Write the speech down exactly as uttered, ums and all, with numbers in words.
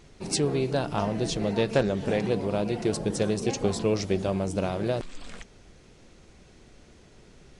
vida, a onda ćemo detaljan pregled uraditi u specijalističkoj službi Doma zdravlja.